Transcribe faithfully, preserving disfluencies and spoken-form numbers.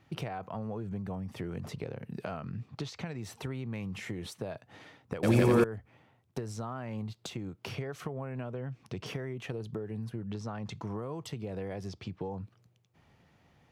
recap on what we've been going through and together. Um, just kind of these three main truths that that we were designed to care for one another, to carry each other's burdens. We were designed to grow together as his people.